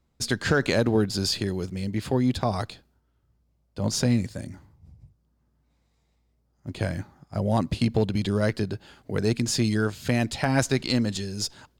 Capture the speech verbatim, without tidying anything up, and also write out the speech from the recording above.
Mister Kirk Edwards is here with me, and before you talk, don't say anything. Okay. I want people to be directed where they can see your fantastic images